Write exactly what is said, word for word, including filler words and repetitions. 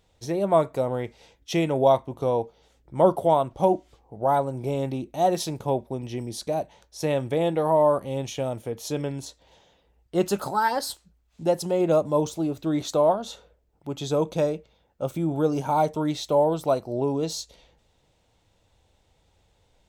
Isaiah Montgomery, Chane Nwakpuko, Marquand Pope, Rylan Gandy, Addison Copeland, Jimmy Scott, Sam Vanderhaar, and Sean Fitzsimmons. It's a class that's made up mostly of three stars, which is okay. A few really high three stars like Lewis,